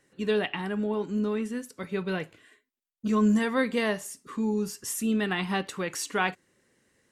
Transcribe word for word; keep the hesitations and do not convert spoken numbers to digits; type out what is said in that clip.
either the animal noises, or he'll be like, you'll never guess whose semen I had to extract.